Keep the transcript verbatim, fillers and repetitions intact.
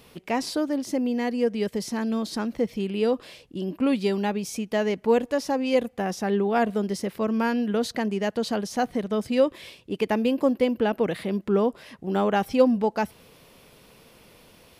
El caso del Seminario Diocesano San Cecilio incluye una visita de puertas abiertas al lugar donde se forman los candidatos al sacerdocio y que también contempla, por ejemplo, una oración vocacional